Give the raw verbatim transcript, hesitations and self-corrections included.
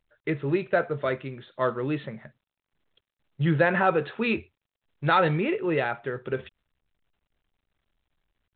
it's leaked that the Vikings are releasing him. You then have a tweet, not immediately after, but a few